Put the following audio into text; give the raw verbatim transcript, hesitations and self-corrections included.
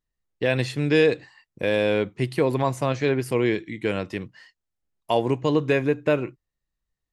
Yani şimdi e, peki o zaman sana şöyle bir soruyu yönelteyim. Avrupalı devletler